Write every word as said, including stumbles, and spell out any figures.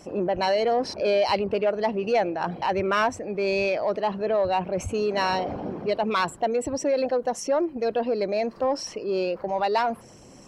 invernaderos eh, al interior de las viviendas, además de otras drogas, resina y otras más. También se procedió a la incautación de otros elementos eh, como balanza.